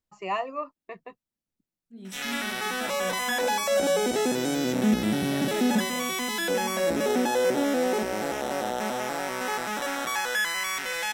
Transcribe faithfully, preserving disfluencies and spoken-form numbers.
hace algo. Y sí,